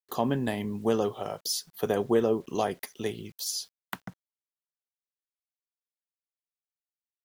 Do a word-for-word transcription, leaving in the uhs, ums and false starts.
Common name willowherbs for their willow-like leaves.